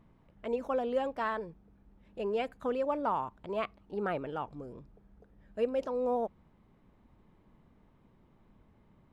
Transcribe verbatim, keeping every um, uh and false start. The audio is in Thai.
อันนี้คนละเรื่องกันอย่างเงี้ยเขาเรียกว่าหลอกอันเนี้ยอีใหม่มันหลอกมึงเฮ้ยไม่ต้องโง่